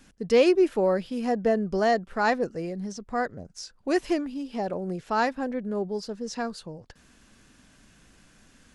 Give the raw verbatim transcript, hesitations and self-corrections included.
The day before he had been bled privately in his apartments. With him he had only five hundred nobles of his household.